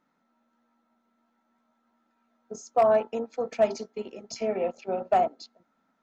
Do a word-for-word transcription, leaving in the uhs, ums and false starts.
The spy infiltrated the interior through a vent